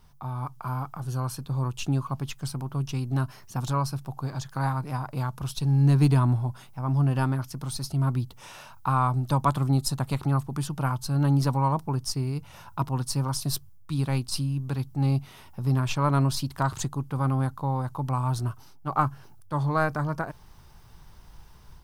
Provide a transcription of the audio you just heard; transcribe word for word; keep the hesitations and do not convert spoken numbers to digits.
a, a, a vzala si toho ročního chlapečka sebou, toho Jadena, zavřela se v pokoji a řekla, já, já, já prostě nevydám ho, já vám ho nedám, já chci prostě s nima být. A ta opatrovnice, tak jak měla v popisu práce, na ní zavolala policii a policie vlastně spírající Britney vynášela na nosítkách přikurtovanou jako, jako blázna. No a tohle, tahle ta